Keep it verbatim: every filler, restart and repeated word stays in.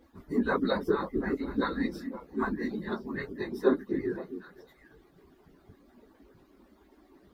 En la plaza, la irlandesia mantenía una intensa actividad.